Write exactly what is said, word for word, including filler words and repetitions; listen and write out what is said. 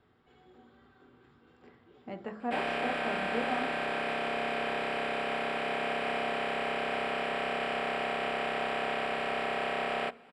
Это хорошо, как дела?